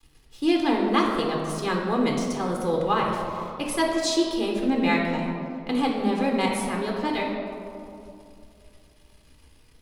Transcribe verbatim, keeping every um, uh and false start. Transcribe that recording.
He had learned nothing of this young woman to tell his old wife, except that she came from America and had never met Samuel Cutter.